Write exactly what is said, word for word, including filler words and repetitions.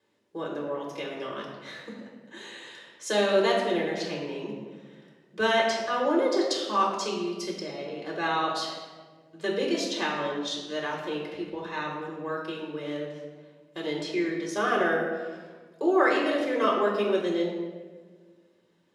what in the world's going on? So that's been entertaining. But I wanted to talk to you today about the biggest challenge that I think people have when working with an interior designer, or even if you're not working with an in